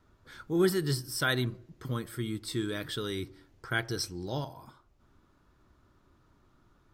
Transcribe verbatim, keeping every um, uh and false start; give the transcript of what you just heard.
What was the deciding point for you to actually practice law?